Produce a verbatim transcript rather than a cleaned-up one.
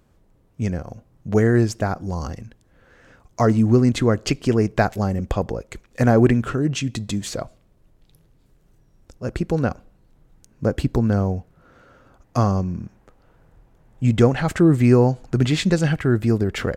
You know, where is that line? Are you willing to articulate that line in public? And I would encourage you to do so. Let people know. Let people know. Um, you don't have to reveal, the magician doesn't have to reveal their trick.